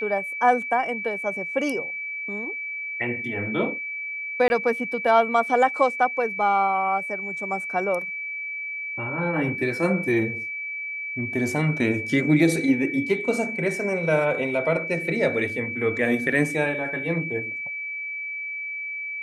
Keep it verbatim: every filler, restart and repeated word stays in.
temperatura es alta, entonces hace frío. ¿Mm? Entiendo. Pero pues si tú te vas más a la costa, pues va a hacer mucho más calor. Ah, interesante. Interesante. Qué curioso. ¿Y, de- y qué cosas crecen en la, en la parte fría, por ejemplo, que a diferencia de la caliente?